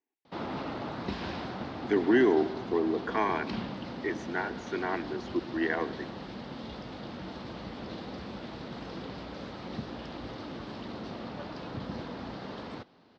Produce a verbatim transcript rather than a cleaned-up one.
The real for Lacan is not synonymous with reality.